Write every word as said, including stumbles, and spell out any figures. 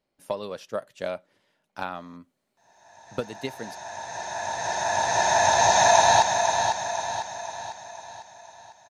follow a structure, um, but the difference.